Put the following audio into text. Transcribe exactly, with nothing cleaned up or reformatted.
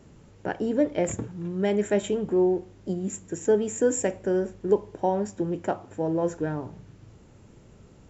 but even as manufacturing grow ease the services sector look poised to make up for lost ground